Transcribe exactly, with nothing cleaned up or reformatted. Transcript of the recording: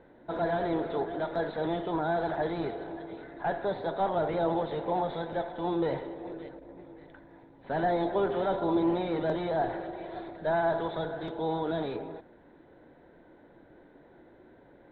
لقد علمت لقد سمعتم هذا الحديث حتى استقر في أنفسكم وصدقتم به، فلئن قلت لكم إني بريئة لا تصدقونني.